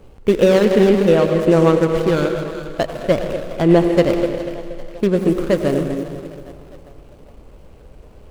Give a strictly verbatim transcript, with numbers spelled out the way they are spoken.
The air he inhaled was no longer pure, but thick and mephitic. He was in prison.